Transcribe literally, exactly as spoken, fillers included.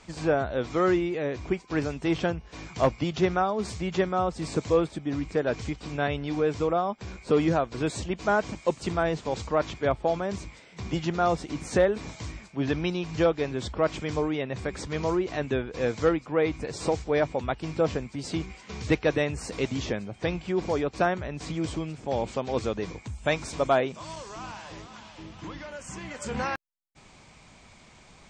This is a, a very uh, quick presentation of D J Mouse. D J Mouse is supposed to be retailed at fifty-nine U S dollar. So you have the sleep mat optimized for scratch performance, D J Mouse itself with the mini jog and the scratch memory and F X memory, and a, a very great software for Macintosh and P C, Decadence Edition. Thank you for your time and see you soon for some other demo. Thanks, bye bye. All right. We're gonna sing it tonight.